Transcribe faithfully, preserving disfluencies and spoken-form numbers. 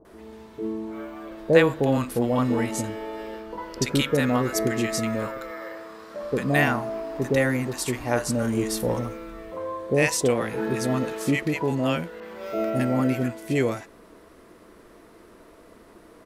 They were born for one reason, to keep their mothers producing milk. But now, the dairy industry has no use for them. Their story is one that few people know, and one even fewer